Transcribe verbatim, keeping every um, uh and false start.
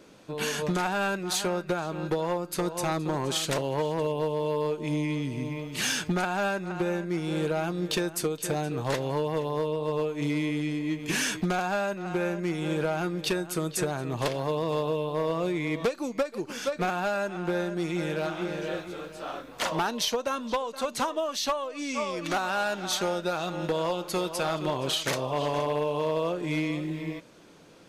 من شدم با تو تماشایی، من بمیرم که تو تنهایی، من بمیرم که تو تنهایی. بگو بگو من بمیرم، من شدم با تو تماشایی، من شدم با تو تماشایی.